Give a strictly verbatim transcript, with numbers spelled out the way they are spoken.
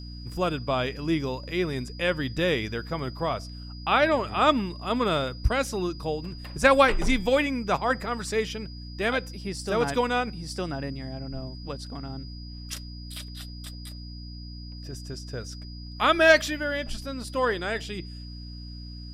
and flooded by illegal aliens every day they're coming across. I don't. I'm. I'm gonna press a little Colton. Is that why? Is he avoiding the hard conversation? Damn it! He's still. Is that not, what's going on? He's still not in here. I don't know what's going on. Tisk tisk tisk. I'm actually very interested in the story, and I actually